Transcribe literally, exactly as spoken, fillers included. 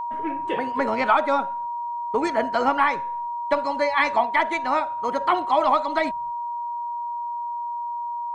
Mày, mày còn nghe rõ chưa? Tôi quyết định từ hôm nay trong công ty ai còn cá chết nữa tôi sẽ tống cổ ra khỏi công ty.